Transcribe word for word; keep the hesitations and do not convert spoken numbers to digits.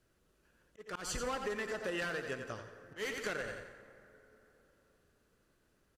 एक आशीर्वाद देने का तैयार है जनता, वेट कर रहे हैं।